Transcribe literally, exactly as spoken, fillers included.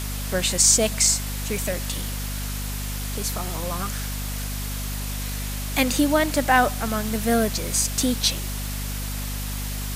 verses six through thirteen. Please follow along. And he went about among the villages, teaching.